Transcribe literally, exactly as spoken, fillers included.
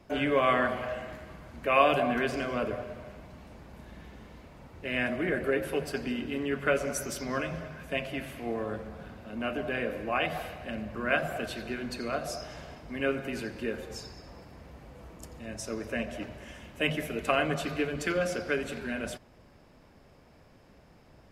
You are God and there is no other. And we are grateful to be in your presence this morning. Thank you for another day of life and breath that you've given to us. We know that these are gifts. And so we thank you. Thank you for the time that you've given to us. I pray that you grant us